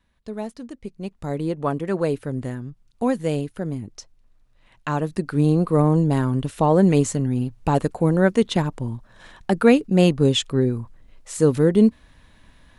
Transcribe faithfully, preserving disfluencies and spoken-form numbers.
The rest of the picnic party had wandered away from them, or they from it. Out of the green-grown mound of fallen masonry by the corner of the chapel, a great maybush grew, silvered and